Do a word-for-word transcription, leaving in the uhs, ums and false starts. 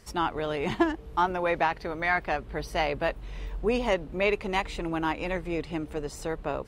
It's not really on the way back to America per se, but we had made a connection when I interviewed him for the Serpo.